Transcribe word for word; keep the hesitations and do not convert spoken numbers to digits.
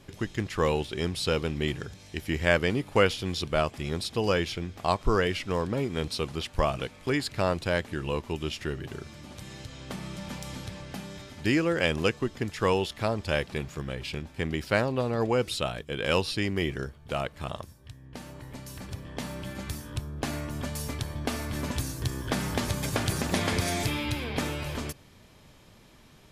Liquid Controls M seven meter. If you have any questions about the installation, operation, or maintenance of this product, please contact your local distributor. Dealer and Liquid Controls contact information can be found on our website at L C meter dot com.